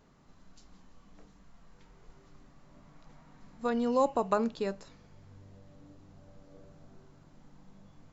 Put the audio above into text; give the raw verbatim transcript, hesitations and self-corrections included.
ванилопа банкет